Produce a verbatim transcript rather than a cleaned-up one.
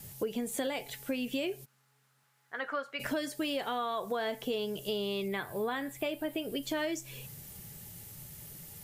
We can select preview. And of course, because we are working in landscape, I think we chose,